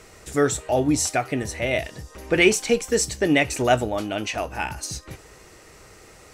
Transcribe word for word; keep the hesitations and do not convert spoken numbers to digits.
verse always stuck in his head. But Ace takes this to the next level on None Shall Pass.